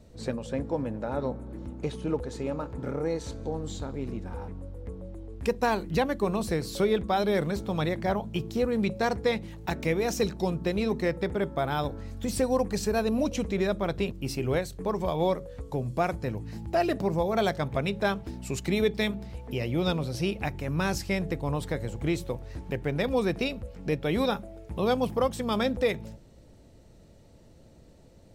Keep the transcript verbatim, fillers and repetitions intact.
se nos ha encomendado. Esto es lo que se llama responsabilidad. ¿Qué tal? Ya me conoces, soy el padre Ernesto María Caro y quiero invitarte a que veas el contenido que te he preparado. Estoy seguro que será de mucha utilidad para ti y si lo es, por favor, compártelo. Dale por favor a la campanita, suscríbete y ayúdanos así a que más gente conozca a Jesucristo. Dependemos de ti, de tu ayuda. Nos vemos próximamente.